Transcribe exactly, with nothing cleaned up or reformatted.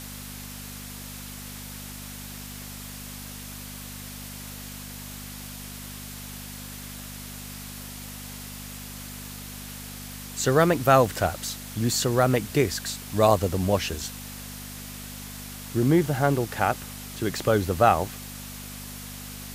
Ceramic valve taps use ceramic discs rather than washers. Remove the handle cap to expose the valve.